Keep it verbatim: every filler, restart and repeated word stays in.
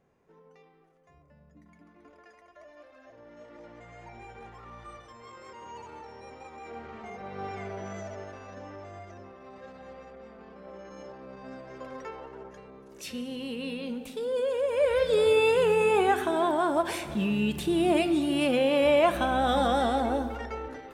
晴天也好，雨天也好，